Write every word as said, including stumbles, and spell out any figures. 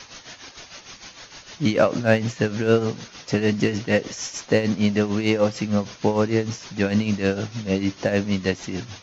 He outlined several challenges that stand in the way of Singaporeans joining the maritime industry.